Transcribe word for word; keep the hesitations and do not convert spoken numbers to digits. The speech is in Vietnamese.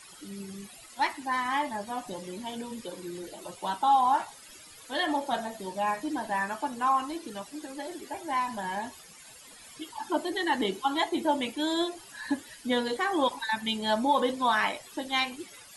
um, rách ra ấy, là do kiểu mình hay nuôi kiểu mình nó quá to ấy. Với lại một phần là kiểu gà khi mà gà nó còn non ấy thì nó cũng sẽ dễ bị rách ra mà. Thôi tất nhiên là để ngon nhất thì thôi mình cứ nhờ người khác luộc mà mình uh, mua ở bên ngoài cho nhanh.